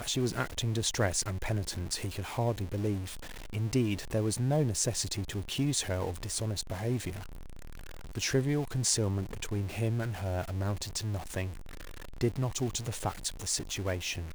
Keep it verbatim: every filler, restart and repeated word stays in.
She was acting distressed and penitent, he could hardly believe. Indeed, there was no necessity to accuse her of dishonest behaviour. The trivial concealment between him and her amounted to nothing, did not alter the fact of the situation,